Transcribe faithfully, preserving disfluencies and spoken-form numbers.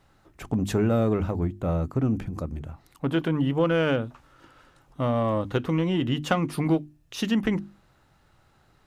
조금 전락을 하고 있다. 그런 평가입니다. 어쨌든 이번에 어, 대통령이 리창 중국 시진핑